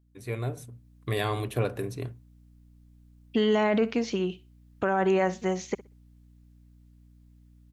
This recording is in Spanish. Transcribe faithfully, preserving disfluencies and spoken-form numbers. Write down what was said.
mencionas me llama mucho la atención. Claro que sí. Probarías desde